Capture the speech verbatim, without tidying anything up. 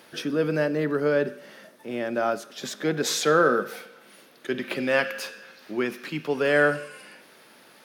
who live in that neighborhood, and uh, it's just good to serve, good to connect with people there.